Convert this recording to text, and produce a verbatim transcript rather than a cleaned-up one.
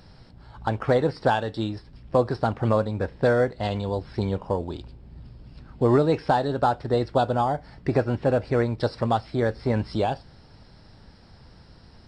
on creative strategies focused on promoting the third annual Senior Corps Week. We're really excited about today's webinar because instead of hearing just from us here at C N C S,